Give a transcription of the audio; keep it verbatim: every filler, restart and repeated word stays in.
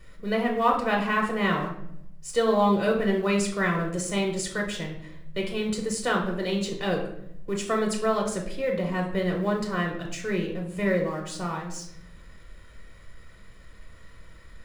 When they had walked about half an hour, still along open and waste ground of the same description, they came to the stump of an ancient oak, which from its relics appeared to have been at one time a tree of very large size.